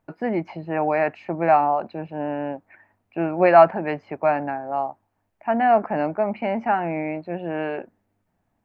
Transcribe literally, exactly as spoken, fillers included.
自己其实我也吃不了，就是就是味道特别奇怪的奶酪，它那个可能更偏向于就是